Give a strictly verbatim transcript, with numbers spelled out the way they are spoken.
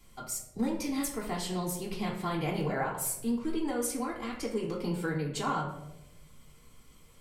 LinkedIn has professionals you can't find anywhere else, including those who aren't actively looking for a new job,